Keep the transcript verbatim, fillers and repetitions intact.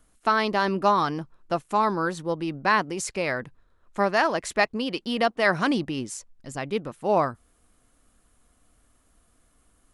find I'm gone, the farmers will be badly scared, for they'll expect me to eat up their honeybees, as I did before.